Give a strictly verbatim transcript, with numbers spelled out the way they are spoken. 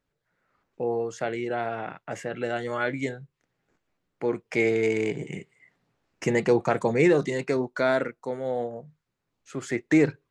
o salir a hacerle daño a alguien porque tiene que buscar comida o tiene que buscar cómo subsistir.